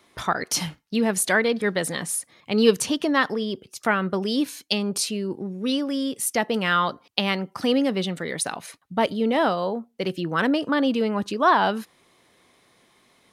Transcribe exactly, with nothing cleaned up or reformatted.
part. You have started your business and you have taken that leap from belief into really stepping out and claiming a vision for yourself. But you know that if you want to make money doing what you love,